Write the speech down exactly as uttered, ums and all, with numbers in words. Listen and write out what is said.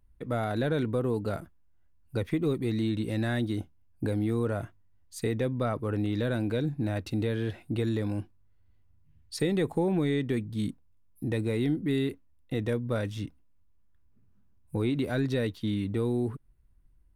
Keɓa laaral baroga ga fiɗoɓe liiri e nange ngam yora, sai dabba ɓorni laaral ngal naati nder gelle mum. Sai nde konmoye doggi daga yimɓe e dabbaji, o yiɗi aljaaki dow